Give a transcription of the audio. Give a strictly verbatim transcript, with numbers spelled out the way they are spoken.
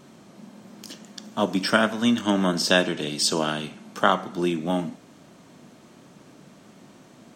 I'll be traveling home on Saturday, so I probably won't